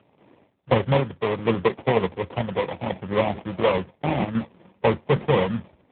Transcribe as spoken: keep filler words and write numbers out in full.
they've made the board a little bit taller to accommodate a half of the artery growth, and they've put in